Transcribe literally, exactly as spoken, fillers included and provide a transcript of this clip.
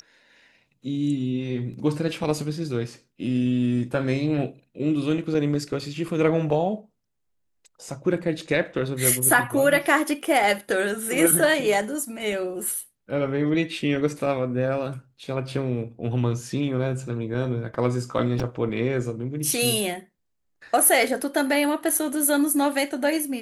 E gostaria de falar sobre esses dois. E também um um dos únicos animes que eu assisti foi Dragon Ball, Sakura Card Captors, eu vi alguns Sakura episódios. Card Captors, isso aí, é dos meus. Era bem bonitinha, eu gostava dela. Tinha- Ela tinha um, um romancinho, né? Se não me engano, aquelas escolinhas japonesas, bem bonitinho. Tinha. Ou seja, tu também é uma pessoa dos anos noventa, dois mil.